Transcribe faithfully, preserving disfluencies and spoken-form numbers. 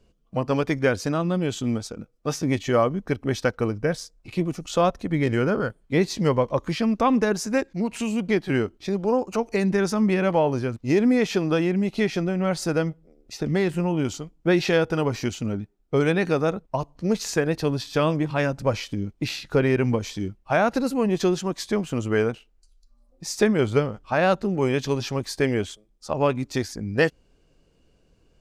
Matematik dersini anlamıyorsun mesela. Nasıl geçiyor abi? kırk beş dakikalık ders. iki buçuk saat gibi geliyor değil mi? Geçmiyor bak. Akışın tam dersi de mutsuzluk getiriyor. Şimdi bunu çok enteresan bir yere bağlayacağız. yirmi yaşında, yirmi iki yaşında üniversiteden işte mezun oluyorsun ve iş hayatına başlıyorsun Ali. Ölene kadar altmış sene çalışacağın bir hayat başlıyor. İş kariyerin başlıyor. Hayatınız boyunca çalışmak istiyor musunuz beyler? İstemiyoruz değil mi? Hayatın boyunca çalışmak istemiyorsun. Sabah gideceksin. Ne